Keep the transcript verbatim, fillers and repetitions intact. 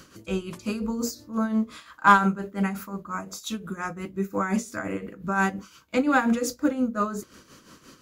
a tablespoon, um, but then I forgot to grab it before I started. But anyway, I'm just putting those